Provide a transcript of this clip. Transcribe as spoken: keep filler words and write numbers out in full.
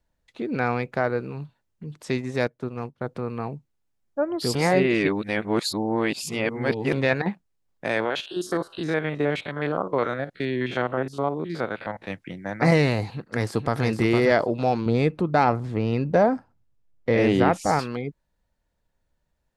Acho que não, hein, cara. Não, não sei dizer a tu não, pra tu não. Eu não Eu sei, conheci. o negócio hoje, sim, é, mas Vou vender, né? é, eu acho que se eu quiser vender, acho que é melhor agora, né? Porque já vai desvalorizar daqui a um tempinho, né? Não? É, é só pra É, só pra vender. é, ver. O momento da venda é É esse. exatamente.